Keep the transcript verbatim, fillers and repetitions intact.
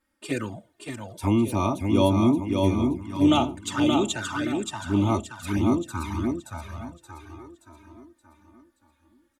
개로, 개로, 정사, 정사 영유, 영유, 문학, 자유, 자유, 문학, 자유, 자유, 자유.